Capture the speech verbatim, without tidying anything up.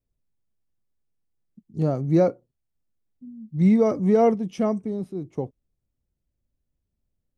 Ya V R, V R, V R The Champions'ı çok